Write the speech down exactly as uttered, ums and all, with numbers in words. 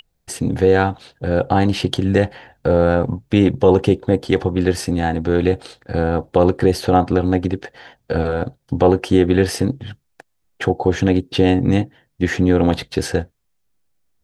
veya e, aynı şekilde e, bir balık ekmek yapabilirsin. Yani böyle e, balık restoranlarına gidip e, balık yiyebilirsin. Çok hoşuna gideceğini düşünüyorum açıkçası.